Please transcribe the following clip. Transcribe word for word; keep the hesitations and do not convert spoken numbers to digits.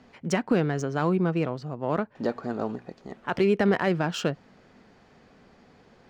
Ďakujeme za zaujímavý rozhovor. Ďakujem veľmi pekne. A privítame aj vaše